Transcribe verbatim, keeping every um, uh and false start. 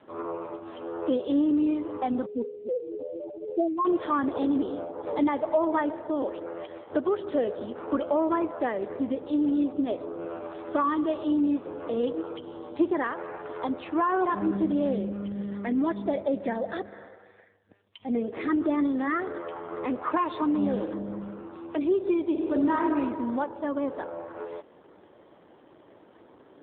The emu and the bush turkey were one time enemies, and they've always fought. The bush turkey would always go to the emu's nest, find the emu's egg, pick it up, and throw it up into the air, and watch that egg go up, and then come down in that, and crash on the egg. And he'd do this for no reason whatsoever.